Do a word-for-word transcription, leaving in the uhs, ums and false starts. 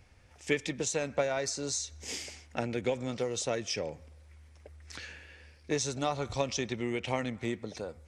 fifty percent by ISIS, and the government are a sideshow. This is not a country to be returning people to.